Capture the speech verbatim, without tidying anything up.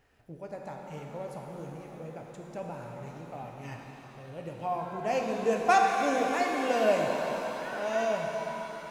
กูก็จะจัดเองเพราะว่าสองหมื่นนี่ไว้แบบชุดเจ้าบ่าวอะไรอย่างนี้ก่อนไงเออเดี๋ยวพอกูได้เงินเดือนปั๊บกูให้มึงเลยเออ